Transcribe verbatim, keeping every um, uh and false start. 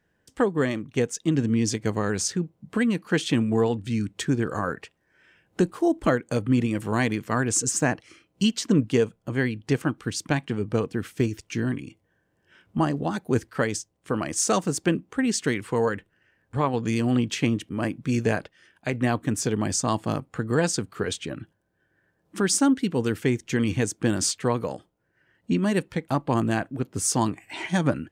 This program gets into the music of artists who bring a Christian worldview to their art. The cool part of meeting a variety of artists is that each of them give a very different perspective about their faith journey. My walk with Christ for myself has been pretty straightforward. Probably the only change might be that I'd now consider myself a progressive Christian. For some people, their faith journey has been a struggle. You might have picked up on that with the song Heaven